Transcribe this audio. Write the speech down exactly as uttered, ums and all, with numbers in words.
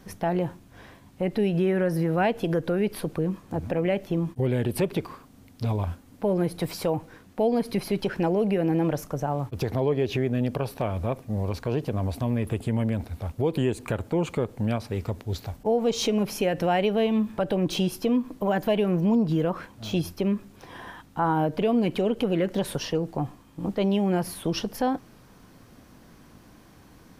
стали эту идею развивать и готовить супы, отправлять им. Оля рецептик дала? Полностью все. Полностью всю технологию она нам рассказала. Технология, очевидно, непростая, да? Ну, расскажите нам основные такие моменты. Так, вот есть картошка, мясо и капуста. Овощи мы все отвариваем, потом чистим, отвариваем в мундирах, чистим, а трем на терке в электросушилку. Вот они у нас сушатся.